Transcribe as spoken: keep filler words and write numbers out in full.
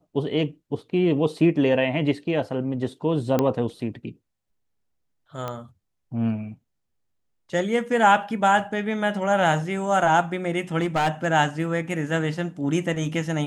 उस एक उसकी वो सीट ले रहे हैं जिसकी असल में जिसको जरूरत है उस सीट की। हाँ। हम्म। चलिए फिर आपकी बात पे भी मैं थोड़ा राजी हुआ और आप भी मेरी थोड़ी बात पे राजी हुए कि रिजर्वेशन पूरी तरीके से नहीं